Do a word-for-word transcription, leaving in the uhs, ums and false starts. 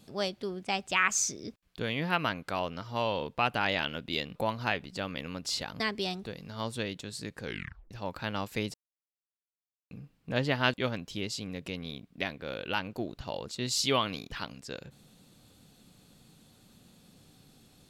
纬度再加十。对，因为它蛮高，然后巴达雅那边光害比较没那么强，那边对，然后所以就是可以头看到非常，而且它又很贴心的给你两个蓝骨头，就是希望你躺着。